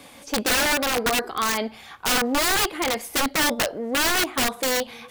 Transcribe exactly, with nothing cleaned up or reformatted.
Today we're going to work on a really kind of simple but really healthy